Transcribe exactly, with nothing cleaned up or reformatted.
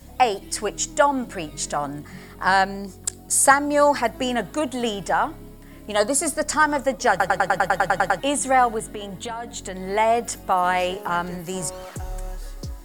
eight, which Dom preached on. Um, Samuel had been a good leader. You know, this is the time of the judge. Israel was being judged and led by um, these